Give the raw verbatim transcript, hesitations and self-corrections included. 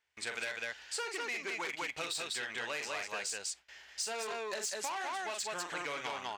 over there, over there. So it can be a good way to keep posted during delays like this. So, as far as what's currently going on,